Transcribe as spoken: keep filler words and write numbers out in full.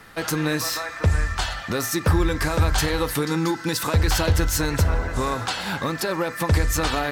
Weitem nicht, dass die coolen Charaktere für nen Noob nicht freigeschaltet sind. Oh, und der Rap von Ketzerei